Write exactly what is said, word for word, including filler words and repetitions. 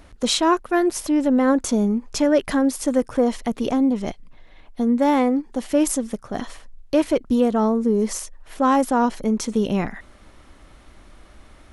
The shock runs through the mountain till it comes to the cliff at the end of it, and then the face of the cliff, if it be at all loose, flies off into the air.